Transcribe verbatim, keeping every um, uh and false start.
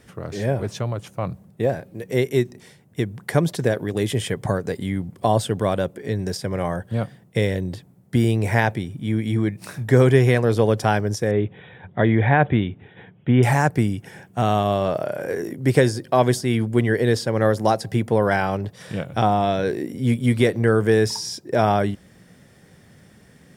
for us. Yeah. It's so much fun. Yeah. It, it it comes to that relationship part that you also brought up in the seminar. Yeah. And being happy. You you would go to handlers all the time and say, "Are you happy? Be happy." Uh, because obviously when you're in a seminar, there's lots of people around. Yeah. Uh, you, you get nervous. Uh,